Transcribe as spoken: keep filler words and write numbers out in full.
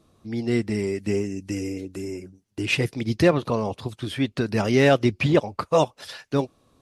miner des des des des, des chefs militaires, parce qu'on en retrouve tout de suite derrière des pires encore. Donc